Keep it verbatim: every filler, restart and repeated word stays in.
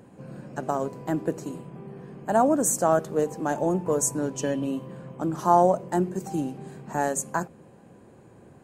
about empathy. And I want to start with my own personal journey on how empathy has